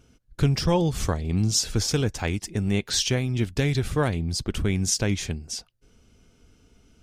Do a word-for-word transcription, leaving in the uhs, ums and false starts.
Control frames facilitate in the exchange of data frames between stations.